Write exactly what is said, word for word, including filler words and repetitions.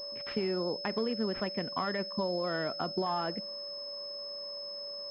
to, I believe it was like an article or a blog